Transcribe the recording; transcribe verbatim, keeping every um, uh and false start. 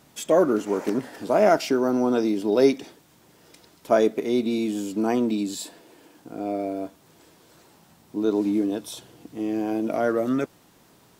starter's working is I actually run one of these late type eighties, nineties uh, little units, and I run the